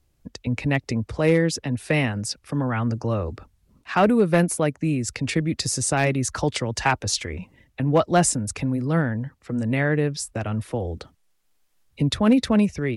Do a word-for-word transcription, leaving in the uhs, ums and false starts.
in connecting players and fans from around the globe. How do events like these contribute to society's cultural tapestry, and what lessons can we learn from the narratives that unfold? In twenty twenty-three,